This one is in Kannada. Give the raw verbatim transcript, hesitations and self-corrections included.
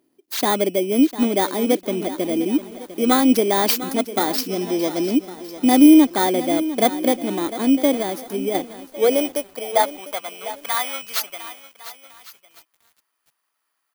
ಸಾವಿರದ ಎಂಟುನೂರ ಐವತ್ತೊಂಬತ್ತರಲ್ಲಿ ಇವಾಂಜೆಲಾಸ್ ಝಪ್ಪಾಸ್ ಎಂಬುವವನು ನವೀನ ಕಾಲದ ಪ್ರಪ್ರಥಮ ಅಂತಾರಾಷ್ಟ್ರೀಯ ಒಲಿಂಪಿಕ್ ಕ್ರೀಡಾಕೂಟವನ್ನು ಪ್ರಾಯೋಜಿಸಿದನು.